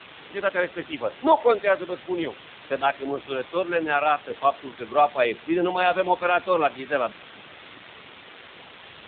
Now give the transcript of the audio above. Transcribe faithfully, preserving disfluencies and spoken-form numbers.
de data respectivă. Nu contează, vă spun eu, că dacă măsurătorile ne arată faptul că groapa e plină, nu mai avem operator la Ghidela.